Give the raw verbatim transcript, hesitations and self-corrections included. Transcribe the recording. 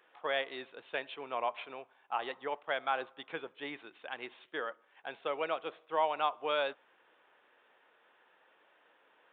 prayer is essential, not optional. Uh, yet your prayer matters because of Jesus and his Spirit. And so we're not just throwing up words.